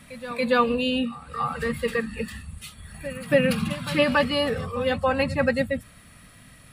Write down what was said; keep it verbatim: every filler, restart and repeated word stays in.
के जाऊंगी और ऐसे करके फिर फिर छः बजे या पौने छः बजे फिर